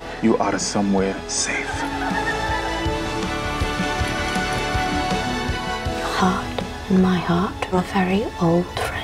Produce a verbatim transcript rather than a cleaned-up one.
you are somewhere safe. Your heart and my heart are very old friends.